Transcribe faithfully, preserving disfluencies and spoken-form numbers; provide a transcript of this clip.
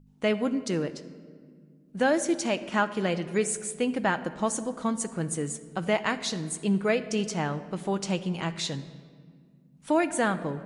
They wouldn't do it. Those who take calculated risks think about the possible consequences of their actions in great detail before taking action. For example,